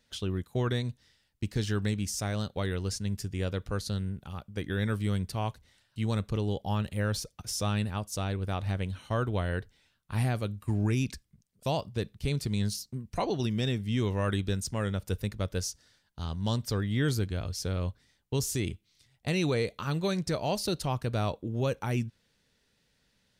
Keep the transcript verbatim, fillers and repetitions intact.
actually recording because you're maybe silent while you're listening to the other person uh, that you're interviewing talk. You want to put a little on-air sign outside without having hardwired. I have a great thought that came to me, and probably many of you have already been smart enough to think about this uh, months or years ago. So we'll see. Anyway, I'm going to also talk about what I